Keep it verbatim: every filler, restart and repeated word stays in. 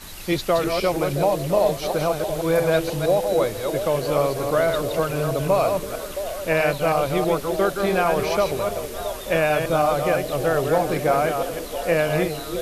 he started shoveling mulch to help we had to have some walkways because uh, the grass was turning into mud. And uh, he worked thirteen hours shoveling. And uh, again, a very wealthy guy. And he